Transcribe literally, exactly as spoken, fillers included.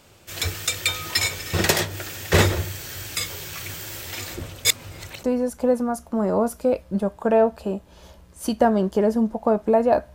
Tú dices que eres más como de bosque. Yo creo que si también quieres un poco de playa,